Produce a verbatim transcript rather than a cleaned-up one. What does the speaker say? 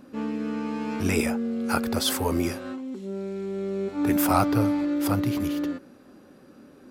Leer lag das vor mir. Den Vater fand ich nicht.